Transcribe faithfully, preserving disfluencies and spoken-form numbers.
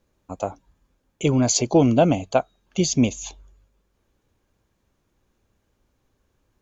e una seconda meta di Smith.